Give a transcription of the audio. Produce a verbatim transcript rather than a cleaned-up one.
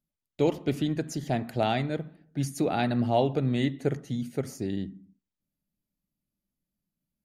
Dort befindet sich ein kleiner, bis zu einem halben Meter tiefer See.